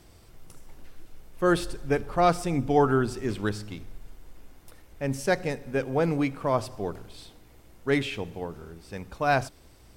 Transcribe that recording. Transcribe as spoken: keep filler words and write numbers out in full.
First, that crossing borders is risky. And second, that when we cross borders, racial borders and class